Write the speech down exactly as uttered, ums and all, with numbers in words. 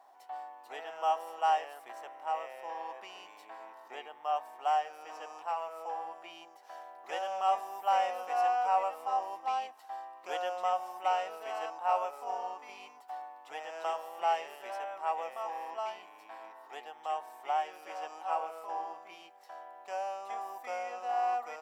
Rhythm of life is a powerful beat. Rhythm of life is a powerful beat. Rhythm of life is a powerful beat. Rhythm of life is a powerful beat. Rhythm of life is a powerful beat. Rhythm of life is a powerful beat. Go, go, go.